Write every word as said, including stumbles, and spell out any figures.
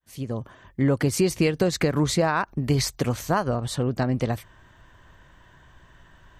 Lo que sí es cierto es que Rusia ha destrozado absolutamente la